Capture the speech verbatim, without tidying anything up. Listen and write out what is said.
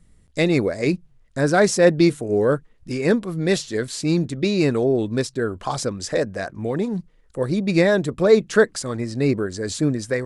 Anyway, as I said before, the imp of mischief seemed to be in old Mister Possum's head that morning, for he began to play tricks on his neighbors as soon as they